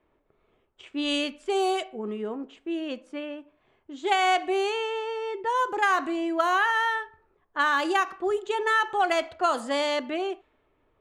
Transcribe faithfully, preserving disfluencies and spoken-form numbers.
Ćwicy, unią ćwicy, żeby dobra była, a jak pójdzie na poletko, żeby